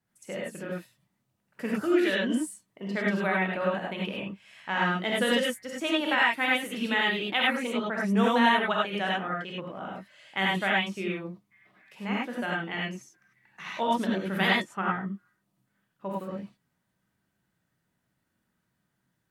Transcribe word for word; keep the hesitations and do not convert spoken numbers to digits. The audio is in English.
to sort of conclusions in terms of where I'm going to go with that thinking. Um, and so just, just taking it back, trying to see humanity in every single person, no matter what they've done or are capable of, and trying to connect with them and ultimately prevent harm, hopefully.